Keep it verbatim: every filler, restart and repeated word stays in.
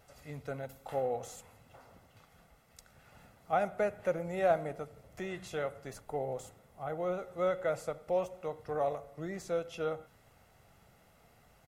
internet course. I am Petteri Niemi, the teacher of this course. I work as a postdoctoral researcher